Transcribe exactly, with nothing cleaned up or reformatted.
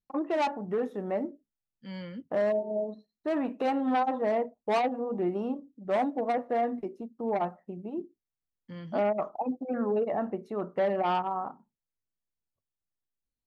Comme tu es là pour deux semaines, mm. euh, ce week-end, moi, j'ai trois jours de libre, donc on pourrait faire un petit tour à Kribi. Mm-hmm. Euh, on peut louer un petit hôtel là.